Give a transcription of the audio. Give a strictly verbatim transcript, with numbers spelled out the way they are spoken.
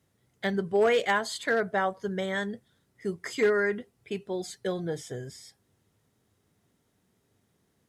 And the boy asked her about the man who cured people's illnesses.